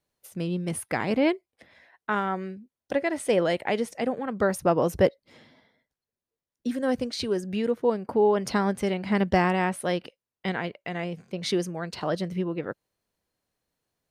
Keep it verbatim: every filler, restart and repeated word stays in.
It's maybe misguided. Um, but I gotta say, like, I just I don't wanna burst bubbles, but even though I think she was beautiful and cool and talented and kinda badass, like and I and I think she was more intelligent than people give her